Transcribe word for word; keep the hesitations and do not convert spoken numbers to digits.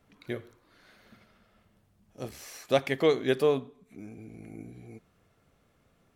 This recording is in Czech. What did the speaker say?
Jo. Tak jako je to